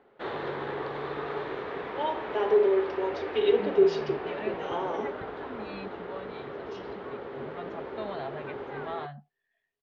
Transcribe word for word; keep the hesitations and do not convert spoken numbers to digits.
어 나도 널 도와줄게 이렇게 될 수도 아무래도 있겠구나. 사칭이 주번이 있었을 수도 있고 물론 작동은 안 하겠지만